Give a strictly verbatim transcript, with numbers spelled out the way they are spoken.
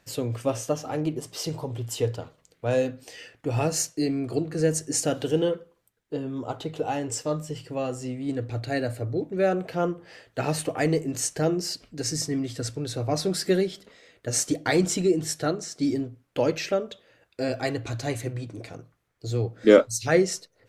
Was das angeht, ist ein bisschen komplizierter, weil du hast im Grundgesetz ist da drinne im Artikel einundzwanzig quasi, wie eine Partei da verboten werden kann. Da hast du eine Instanz, das ist nämlich das Bundesverfassungsgericht. Das ist die einzige Instanz, die in Deutschland äh, eine Partei verbieten kann. So, ja. Das heißt,